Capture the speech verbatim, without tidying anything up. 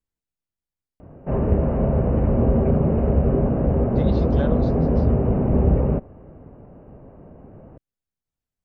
Sí, sí, claro, sí, sí, sí.